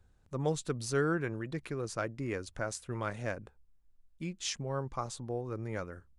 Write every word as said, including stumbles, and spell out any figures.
The most absurd and ridiculous ideas passed through my head, each more impossible than the other.